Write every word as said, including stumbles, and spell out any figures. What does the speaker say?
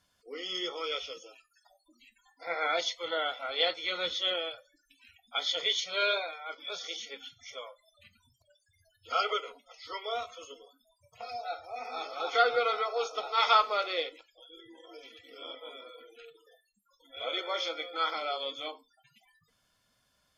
Uyuyor yaşadı. Aç buna, hayat gelişi, aşık içli, biz içli tutmuş o. Gel benim, şuma kızımı. Gel benim, kustuk nahabari. Hadi başladık nahar alacağım.